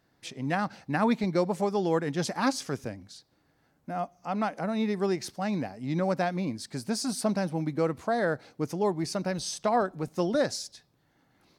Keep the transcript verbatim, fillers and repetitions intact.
And now, now we can go before the Lord and just ask for things. Now, I'm not, I don't need to really explain that. You know what that means. Because this is sometimes when we go to prayer with the Lord, we sometimes start with the list.